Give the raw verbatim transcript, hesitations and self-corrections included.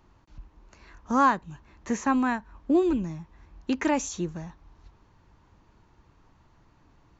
ладно ты самая умная и красивая